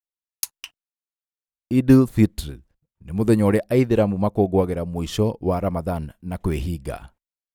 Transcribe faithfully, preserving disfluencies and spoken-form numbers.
Idul Fitr nĩ mũthenya ũrĩa Aithĩramu makũngũagĩra mũico wa Ramadhan na kwĩhinga.